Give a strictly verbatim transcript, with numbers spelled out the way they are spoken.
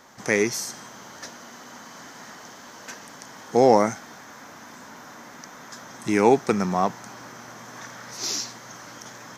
paste, or you open them up